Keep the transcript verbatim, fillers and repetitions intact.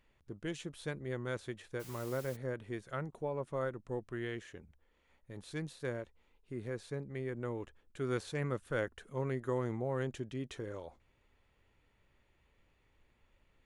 The bishop sent me a message that my letter had his unqualified approbation, and since that he has sent me a note to the same effect, only going more into detail.